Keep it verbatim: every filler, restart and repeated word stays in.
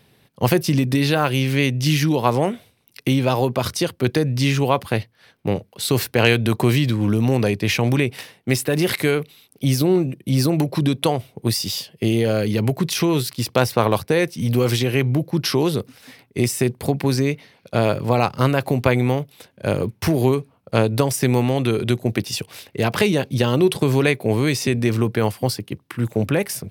En fait, il est déjà arrivé dix jours avant et il va repartir peut-être dix jours après. Bon, sauf période de Covid où le monde a été chamboulé. Mais c'est-à-dire qu'ils ont, ils ont beaucoup de temps aussi. Et euh, il y a beaucoup de choses qui se passent par leur tête. Ils doivent gérer beaucoup de choses. Et c'est de proposer euh, voilà, un accompagnement euh, pour eux euh, dans ces moments de, de compétition. Et après, il y a, il y a un autre volet qu'on veut essayer de développer en France et qui est plus complexe,